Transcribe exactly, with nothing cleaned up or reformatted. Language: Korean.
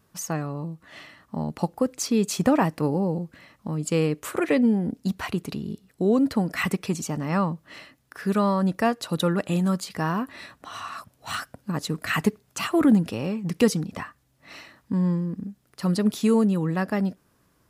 어요. 어, 벚꽃이 지더라도 어, 이제 푸르른 이파리들이 온통 가득해지잖아요. 그러니까 저절로 에너지가 막 확 아주 가득 차오르는 게 느껴집니다. 음, 점점 기온이 올라가니까